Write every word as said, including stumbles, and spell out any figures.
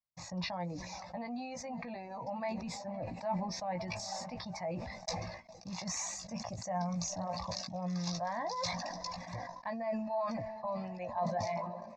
and shiny. And then using glue or maybe some double-sided sticky tape, you just stick it down. So I'll put one there and then one on the other end.